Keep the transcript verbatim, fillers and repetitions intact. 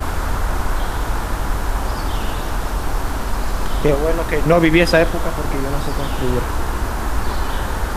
Qué bueno que no viví esa época porque yo no sé construir.